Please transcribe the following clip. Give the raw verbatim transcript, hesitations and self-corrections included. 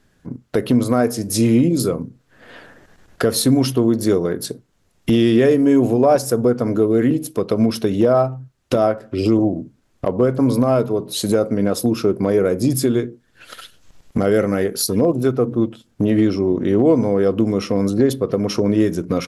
таким, знаете, девизом ко всему, что вы делаете. И я имею власть об этом говорить, потому что я так живу. Об этом знают, вот сидят, меня слушают мои родители. Наверное, сынок где-то тут, не вижу его, но я думаю, что он здесь, потому что он едет наш